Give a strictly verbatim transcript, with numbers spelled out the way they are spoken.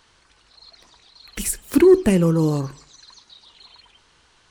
Disfruta el olor.